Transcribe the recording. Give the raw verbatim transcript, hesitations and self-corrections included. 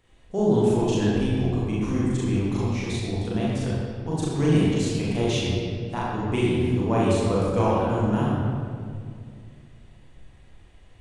All unfortunate people could be proved to be unconscious automata. What a brilliant justification that would be for the ways of both God and man.